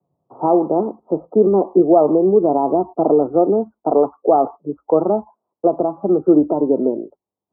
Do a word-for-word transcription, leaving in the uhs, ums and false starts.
Fauna s'estima igualment moderada per les zones per les quals discorre la traça majoritàriament.